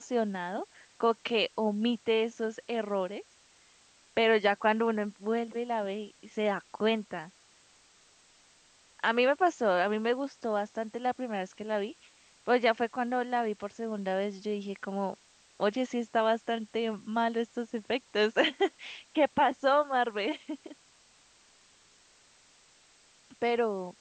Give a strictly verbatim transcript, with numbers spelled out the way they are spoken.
emocionado, como que omite esos errores, pero ya cuando uno vuelve y la ve y se da cuenta. A mí me pasó, a mí me gustó bastante la primera vez que la vi, pues ya fue cuando la vi por segunda vez, yo dije como, oye, sí está bastante malo estos efectos. ¿Qué pasó, Marvel? Pero